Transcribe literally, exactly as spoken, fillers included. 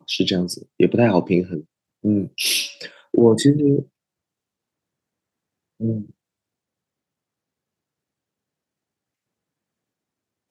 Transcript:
是这样子，也不太好平衡。嗯，我其实嗯。